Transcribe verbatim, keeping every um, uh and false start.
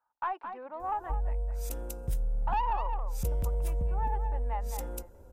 I can do it all, I think. Oh, the bookcase door has been mended.